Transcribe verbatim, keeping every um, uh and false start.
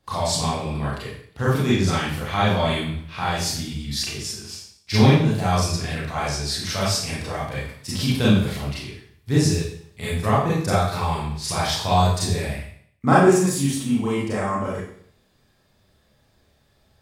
cost model in the market, perfectly designed for high-volume, high-speed use cases. Join the thousands of enterprises who trust Anthropic to keep them at the frontier. Visit anthropic.com slash Claude today. My business used to be weighed down by the